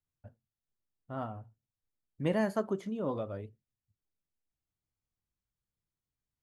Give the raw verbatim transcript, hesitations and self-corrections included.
हाँ, मेरा ऐसा कुछ नहीं होगा भाई।